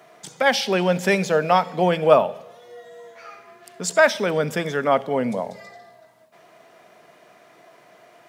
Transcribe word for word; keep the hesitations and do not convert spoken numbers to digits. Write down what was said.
especially when things are not going well. Especially when things are not going well.